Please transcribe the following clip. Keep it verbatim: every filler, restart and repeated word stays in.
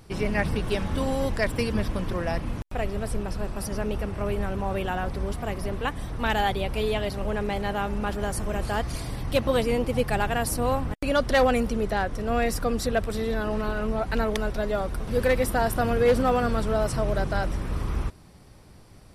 La gent es fiqui amb tu, que estigui més controlat. Per exemple, si em passés a mi que em robin el mòbil a l'autobús, per exemple, m'agradaria que hi hagués alguna mena de mesura de seguretat que pogués identificar l'agressor. No et treuen intimitat, no és com si la posessin en, una, en algun altre lloc. Jo crec que està, està molt bé, és una bona mesura de seguretat.